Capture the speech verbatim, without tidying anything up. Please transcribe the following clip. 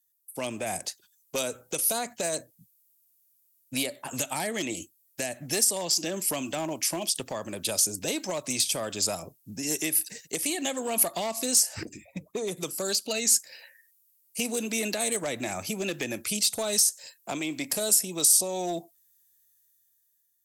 from that. But the fact that the the irony that this all stemmed from Donald Trump's Department of Justice, they brought these charges out. If if he had never run for office in the first place, he wouldn't be indicted right now. He wouldn't have been impeached twice. I mean, because he was so